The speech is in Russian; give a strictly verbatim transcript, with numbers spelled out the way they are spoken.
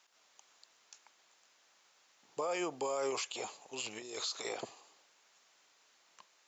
баю баюшки узбекская